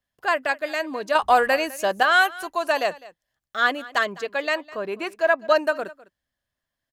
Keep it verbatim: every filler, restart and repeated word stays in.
फ्लिपकार्टाकडल्यान म्हज्या ऑर्डरींत सदांच चुको जाल्यात आनी तांचेकडल्यान खरेदीच करप बंद कर.